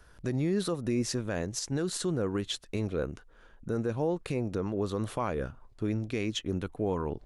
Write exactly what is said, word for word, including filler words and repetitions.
The news of these events no sooner reached England than the whole kingdom was on fire to engage in the quarrel.